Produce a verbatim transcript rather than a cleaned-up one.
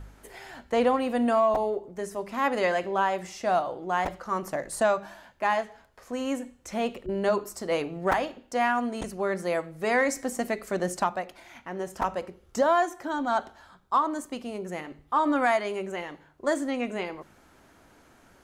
They don't even know this vocabulary, like live show, live concert. So guys, please take notes today. Write down these words. They are very specific for this topic, and this topic does come up on the speaking exam, on the writing exam, listening exam.